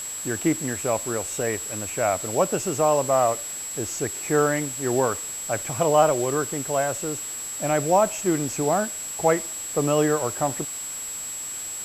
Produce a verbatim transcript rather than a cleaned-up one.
you're keeping yourself real safe in the shop. And what this is all about is securing your work. I've taught a lot of woodworking classes, and I've watched students who aren't quite familiar or comfortable